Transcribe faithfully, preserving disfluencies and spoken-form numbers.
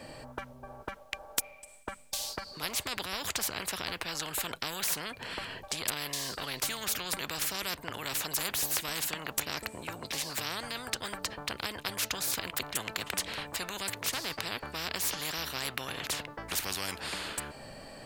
Manchmal braucht es einfach eine Person von außen, die einen orientierungslosen, überforderten oder von Selbstzweifeln geplagten Jugendlichen wahrnimmt und dann einen Anstoß zur Entwicklung gibt. Für Burak Çaneperk war es Lehrer Reibold. Das war so ein